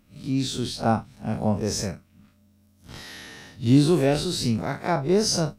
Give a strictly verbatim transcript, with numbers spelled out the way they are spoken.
que isso está acontecendo. Diz o verso cinco, a cabeça